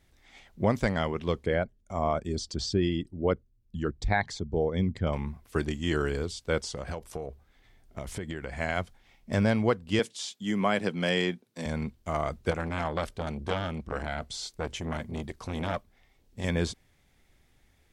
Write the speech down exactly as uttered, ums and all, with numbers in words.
One thing I would look at uh, is to see what your taxable income for the year is. That's a helpful uh, figure to have. And then what gifts you might have made and uh, that are now left undone, perhaps, that you might need to clean up. And is